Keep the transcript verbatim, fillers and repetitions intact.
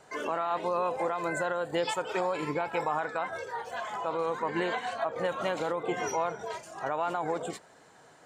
और आप पूरा मंजर देख सकते हो ईदगाह के बाहर का। तब पब्लिक अपने अपने घरों की ओर रवाना हो चुकी।